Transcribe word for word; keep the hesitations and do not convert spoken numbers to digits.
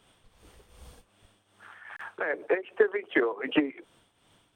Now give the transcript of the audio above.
Ναι, έχετε δίκιο.